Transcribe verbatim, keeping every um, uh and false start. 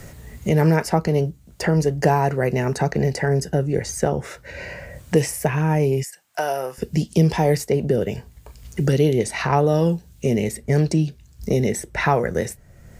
And I'm not talking in terms of God right now. I'm talking in terms of yourself. The size of the Empire State Building, but it is hollow and it's empty and it's powerless.